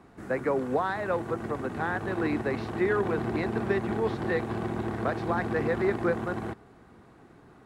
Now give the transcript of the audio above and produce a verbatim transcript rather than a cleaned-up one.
They go wide open from the time they leave. They steer with individual sticks, much like the heavy equipment.